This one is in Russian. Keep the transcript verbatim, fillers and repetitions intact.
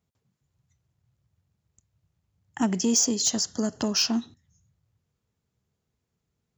а где сейчас платоша